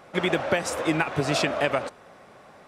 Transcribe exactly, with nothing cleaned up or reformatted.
To be the best in that position ever.